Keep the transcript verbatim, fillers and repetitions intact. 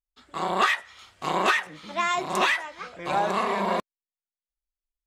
राज